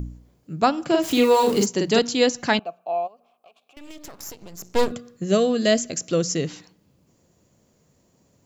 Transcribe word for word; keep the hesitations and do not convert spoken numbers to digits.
Bunker fuel is the dirtiest kind of oil, extremely toxic when spilled, though less explosive.